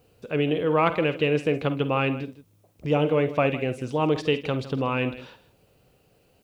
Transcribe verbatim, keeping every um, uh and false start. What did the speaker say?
I mean, Iraq and Afghanistan come to mind. The ongoing fight against Islamic State comes to mind.